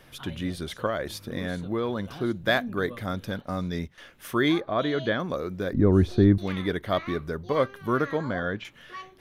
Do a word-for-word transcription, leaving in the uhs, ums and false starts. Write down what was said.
to Jesus Christ, and we'll include that great content on the free audio download that you'll receive when you get a copy of their book, Vertical Marriage.